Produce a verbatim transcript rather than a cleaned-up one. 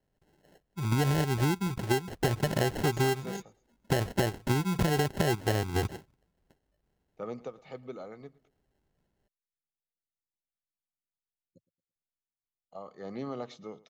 Wir haben jeden Grund, davon auszusuchen, dass das Gegenteil der Fall sein wird. طب انت بتحب الارانب؟ اه يعني ايه مالكش دوت؟